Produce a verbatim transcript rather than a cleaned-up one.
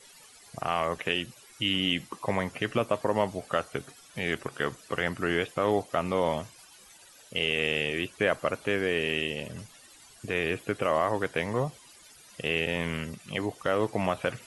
Ah, ok. ¿Y como en qué plataforma buscaste? Eh, porque, por ejemplo, yo he estado buscando, eh, viste, aparte de, de este trabajo que tengo, eh, he buscado cómo hacer